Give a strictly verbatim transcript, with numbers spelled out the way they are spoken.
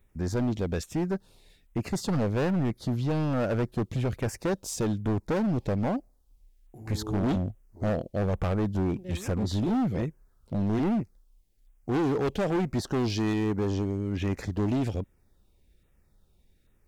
des Amis de la Bastide, et Christian Lavergne qui vient avec plusieurs casquettes, celle d'auteur notamment, puisqu'on oui. on, on va parler de, du oui. Salon du Livre. Oui. Oui. oui, auteur, oui, puisque j'ai, ben, j'ai, j'ai écrit deux livres.